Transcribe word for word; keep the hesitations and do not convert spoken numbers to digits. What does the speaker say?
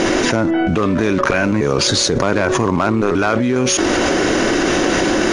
donde el cráneo se separa formando labios.